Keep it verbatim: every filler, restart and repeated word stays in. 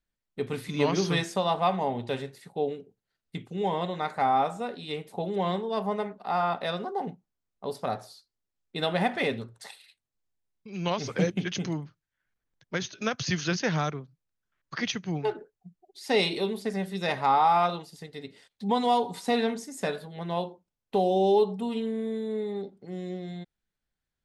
Eu preferia mil Nossa, vezes só lavar a mão. Então a gente ficou um, tipo um ano na casa e a gente ficou um ano lavando a, a- ela na mão, os pratos. E não me arrependo. nossa, é, é tipo. Mas não é possível, deve ser raro. Porque, tipo, Não sei, eu não sei se eu fiz errado, não sei se eu entendi. O manual, sério, sendo sincero, o manual todo em, em